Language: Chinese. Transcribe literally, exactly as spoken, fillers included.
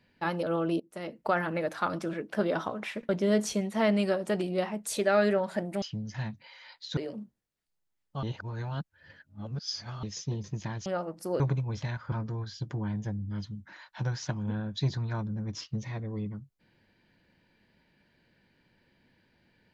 加牛肉粒，再灌上那个汤，就是特别好吃。我觉得芹菜那个在里面还起到一种很重芹菜作用。哦，我的话，我不知道，试一次加重要的作用。说不定我现在喝的都是不完整的那种，它都少了最重要的那个芹菜的味道。